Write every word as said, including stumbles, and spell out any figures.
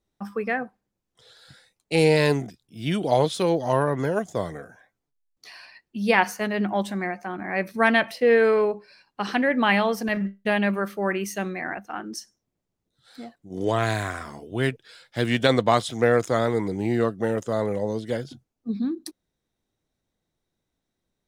off we go. And you also are a marathoner. Yes, and an ultra marathoner. I've run up to one hundred miles, and I've done over forty some marathons. Yeah. Wow. Where have you done the Boston Marathon and the New York Marathon and all those guys? Mm-hmm.